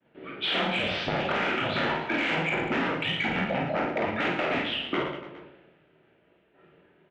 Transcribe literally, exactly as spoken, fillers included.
Satisfaire les besoins des champions olympiques du concours complet avec